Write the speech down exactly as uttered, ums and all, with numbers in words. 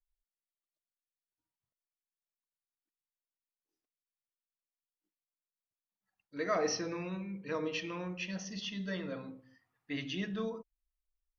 Legal, esse eu não realmente não tinha assistido ainda. Perdido.